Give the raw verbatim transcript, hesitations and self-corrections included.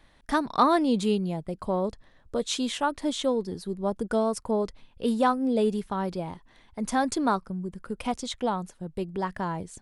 "Come on, Eugenia," they called, but she shrugged her shoulders with what the girls called a young ladyfied air, and turned to Malcolm with a coquettish glance of her big black eyes.